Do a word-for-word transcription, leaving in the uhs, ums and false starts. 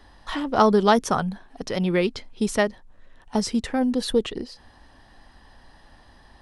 "Have all the lights on, at any rate," he said, as he turned the switches.